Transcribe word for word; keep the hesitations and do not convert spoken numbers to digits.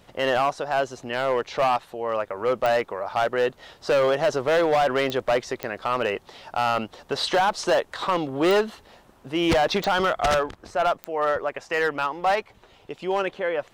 and it also has this narrower trough for like a road bike or a hybrid. So it has a very wide range of bikes it can accommodate. Um, the straps that come with the uh, two-timer are set up for like a standard mountain bike. If you want to carry a